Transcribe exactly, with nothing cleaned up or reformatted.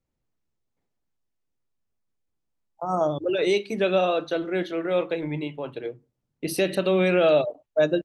हाँ मतलब एक ही जगह चल रहे हो चल रहे हो और कहीं भी नहीं पहुंच रहे हो। इससे अच्छा तो फिर अ, पैदल